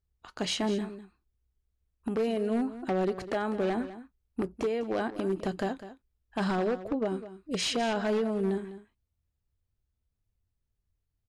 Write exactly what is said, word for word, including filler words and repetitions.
akashana mbwenu abarikutambura muteebwa emitaka ahabwokuba eshaaha yoona